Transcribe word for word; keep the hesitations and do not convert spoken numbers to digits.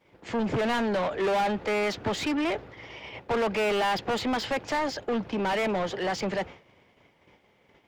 funcionando lo antes posible, por lo que en las próximas fechas ultimaremos las infraestructuras